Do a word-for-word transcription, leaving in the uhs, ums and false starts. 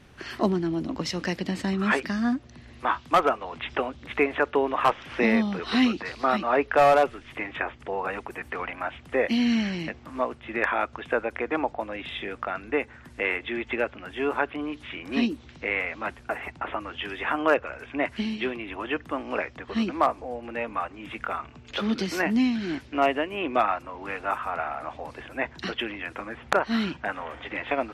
主なものをご紹介くださいますか？はい、まあ、まずあの 自, 自転車灯の発生ということで、はいまあ、あの相変わらず自転車灯がよく出ておりまして、えーえっとまあ、うちで把握しただけでもこのいっしゅうかんで、えー、じゅういちがつのじゅうはちにちに、はいえーまあ、朝のじゅうじはんぐらいからですね、えー、じゅうにじごじゅっぷんぐらいということで、はいまあ、おおむねまあにじかんちょっとですね、そうですねの間に、まあ、あの上ヶ原の方ですね途中臨場に止めてた、はい、あの自転車が盗